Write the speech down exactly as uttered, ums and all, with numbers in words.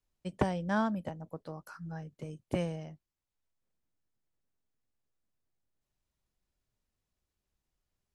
りたいなみたいなことは考えていて、